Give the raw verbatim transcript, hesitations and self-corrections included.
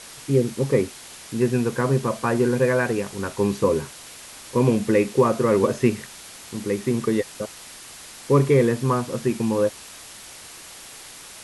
Bien, ok. Yo siento que a mi papá yo le regalaría una consola, como un Play cuatro o algo así, un Play cinco ya está. Porque él es más así como de,